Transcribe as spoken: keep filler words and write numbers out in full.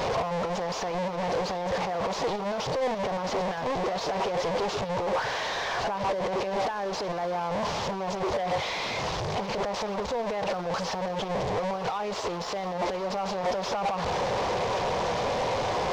on kyseessä ihmiset usein, jotka helposti innostuu, mikä mä siinä jossakin, että sit just niinku lähtee tekemään täysillä ja, ja sitten ehkä tässä niinku sun kertomuksessa jotenkin voin aistia sen, että jos asiat olisi tapahtunut